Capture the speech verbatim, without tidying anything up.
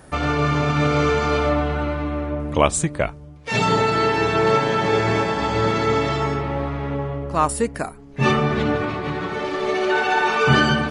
Klasika. Klasika.